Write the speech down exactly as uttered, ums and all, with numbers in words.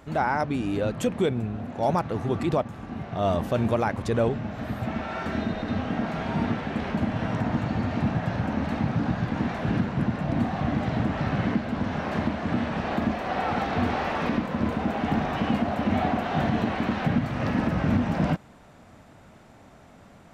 đã bị uh, truất quyền có mặt ở khu vực kỹ thuật ở phần còn lại của trận đấu.